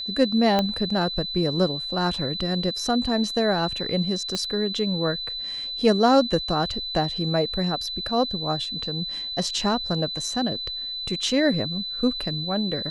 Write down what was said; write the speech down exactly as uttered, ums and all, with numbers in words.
The good man could not but be a little flattered, and if sometimes thereafter in his discouraging work he allowed the thought that he might perhaps be called to Washington as chaplain of the Senate to cheer him, who can wonder?